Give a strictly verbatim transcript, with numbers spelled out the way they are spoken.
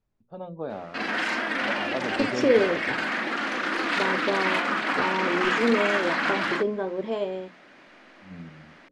편한 거야. 나가서 그치. 고생이라고. 맞아. 나 요즘에 약간 그 생각을 해. 음.